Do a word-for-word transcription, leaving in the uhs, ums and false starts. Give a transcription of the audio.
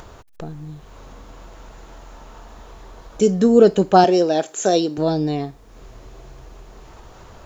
ты дура тупорылая овца ебаная